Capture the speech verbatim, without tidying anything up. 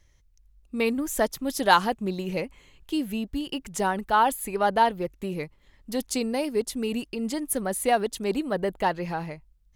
ਮੈਨੂੰ ਸੱਚਮੁੱਚ ਰਾਹਤ ਮਿਲੀ ਹੈ ਕੀ ਵੀ ਪੀ ਇੱਕ ਜਾਣਕਾਰ ਸੇਵਾਦਾਰ ਵਿਅਕਤੀ ਹੈ ਜੋ ਚੇਨਈ ਵਿੱਚ ਮੇਰੀ ਇੰਜਣ ਸਮੱਸਿਆ ਵਿੱਚ ਮੇਰੀ ਮਦਦ ਕਰ ਰਿਹਾ ਹੈ।